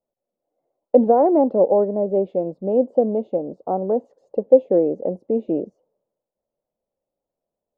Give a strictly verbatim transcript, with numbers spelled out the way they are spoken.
Environmental organizations made submissions on risks to fisheries and species.